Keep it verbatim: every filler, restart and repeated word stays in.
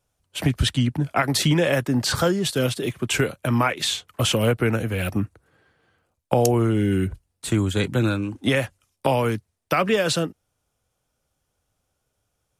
smidt på skibene. Argentina er den tredje største eksportør af majs og sojabønner i verden. Og øh, til U S A blandt andet. Ja, og øh, der bliver altså